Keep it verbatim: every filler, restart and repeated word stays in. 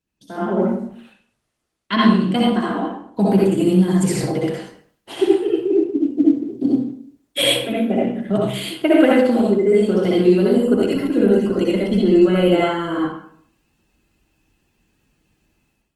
A mí me encantaba competir en las discotecas. Me encantó. Pero pues como yo te digo, o sea, yo iba a la discoteca, pero la discoteca que yo iba era